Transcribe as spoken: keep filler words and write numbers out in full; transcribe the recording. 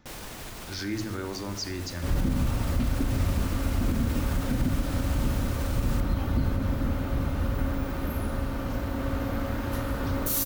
Жизнь в розовом цвете.